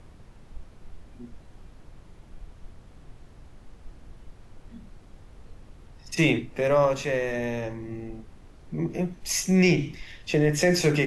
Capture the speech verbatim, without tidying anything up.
Sì, però c'è... mm, eh, sni, cioè nel senso che